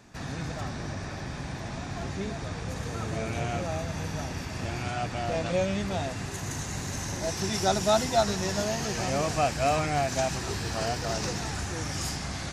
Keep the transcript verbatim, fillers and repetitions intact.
Yang ini mah, actually kalau balik ada ni, ada. Yo, pak, kau nak dapat apa?